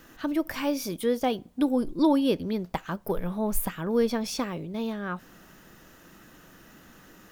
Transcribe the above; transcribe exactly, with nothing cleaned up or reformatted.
他们就开始就是在落落叶里面打滚，然后洒落叶像下雨那样啊。